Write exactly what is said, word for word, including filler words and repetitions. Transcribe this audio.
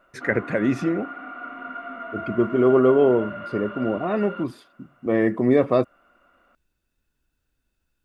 descartadísimo, porque creo que luego, luego sería como, ah, no, pues, eh, comida fácil.